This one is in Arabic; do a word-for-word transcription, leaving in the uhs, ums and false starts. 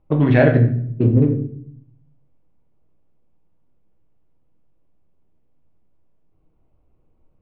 برضه مش عارف الجمهور.